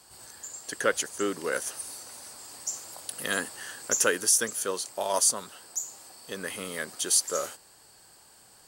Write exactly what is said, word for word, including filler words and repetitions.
to cut your food with. And I tell you, this thing feels awesome in the hand. Just the